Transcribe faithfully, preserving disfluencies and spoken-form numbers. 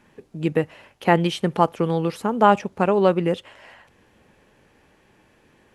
gibi kendi işinin patronu olursan daha çok para olabilir.